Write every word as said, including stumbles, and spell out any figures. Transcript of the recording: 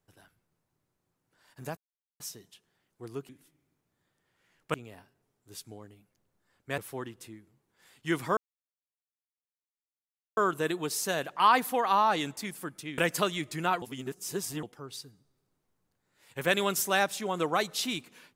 to them. And that's the message we're looking at this morning. Matthew forty-two. You have heard heard that it was said, eye for eye and tooth for tooth. But I tell you, do not be a single person. If anyone slaps you on the right cheek,